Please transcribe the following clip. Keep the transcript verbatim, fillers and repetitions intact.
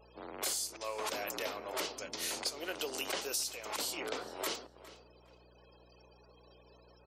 slow that down a little bit. So I'm going to delete this down here.